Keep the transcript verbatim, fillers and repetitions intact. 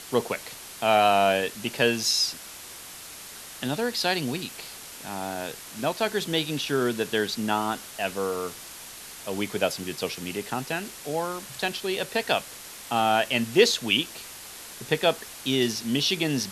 real quick, uh, because another exciting week. Uh, Mel Tucker's making sure that there's not ever a week without some good social media content or potentially a pickup. Uh, and this week, the pickup is Michigan's